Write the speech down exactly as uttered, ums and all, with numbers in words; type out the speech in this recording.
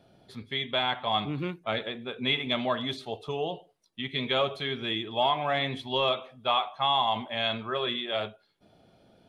some feedback on mm-hmm. uh, needing a more useful tool, you can go to the long range look dot com and really uh,